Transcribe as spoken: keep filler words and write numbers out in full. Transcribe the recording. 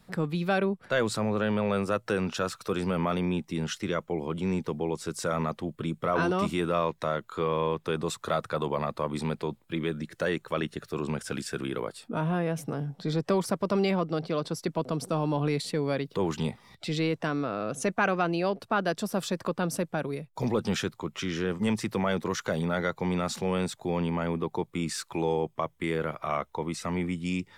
vývaru? Dajú samozrejme len za ten čas, ktorý sme mali my, tie štyri a pol hodiny, to bolo cca na tú prípravu ano. Tých jedál, tak uh, to je dosť krátka doba na to, aby sme to priviedli k tej kvalite, ktorú sme chceli servírovať. Aha, jasné. Čiže to už sa potom nehodnotilo, čo ste potom z toho mohli ešte uvariť? To už nie. Čiže je tam separovaný odpad a čo sa všetko tam separuje? Kompletne všetko. Čiže Nemci to majú troška inak ako my na Slovensku. Oni majú dokopy sklo, papier a kovy, sa mi vidí.